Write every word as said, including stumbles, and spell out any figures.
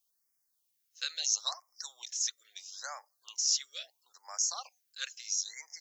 Tamazɣa tewwet seg umedda n ssiwa d Maṣer ar tegzirin